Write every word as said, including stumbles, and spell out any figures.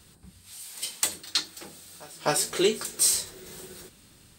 has clicked.